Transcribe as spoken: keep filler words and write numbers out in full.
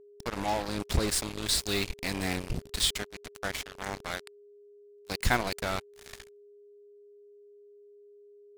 put them all in, place them loosely, and then distribute the pressure around by, like, kind of like a